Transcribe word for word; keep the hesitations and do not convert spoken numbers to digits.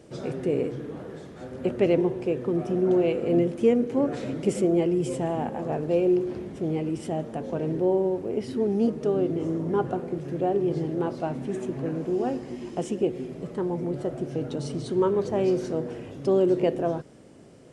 Este, esperemos que continúe en el tiempo, que señaliza a Gardel, señaliza a Tacuarembó, es un hito en el mapa cultural y en el mapa físico de Uruguay, así que estamos muy satisfechos. Si sumamos a eso todo lo que ha trabajado